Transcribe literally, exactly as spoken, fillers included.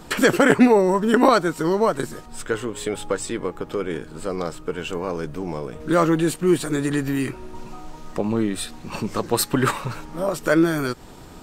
Буде перемогу, обніматися, виматися. Скажу всім спасибо, які за нас переживали, думали. Ляжу, дісплюся неділі дві. Помиюсь та посплю. А остальне